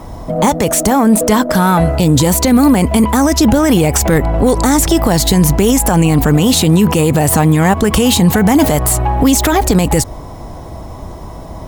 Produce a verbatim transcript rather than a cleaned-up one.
epic stones dot com. In just a moment, an eligibility expert will ask you questions based on the information you gave us on your application for benefits. We strive to make this